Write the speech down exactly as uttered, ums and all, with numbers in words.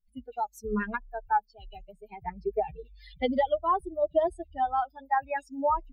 tetap semangat, tetap jaga kesehatan juga nih. Dan tidak lupa semoga segala urusan kalian semua